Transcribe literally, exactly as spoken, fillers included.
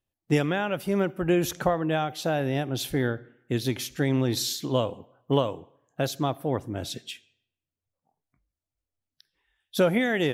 The amount of human-produced carbon dioxide in the atmosphere is extremely slow, low. That's my fourth message. So here it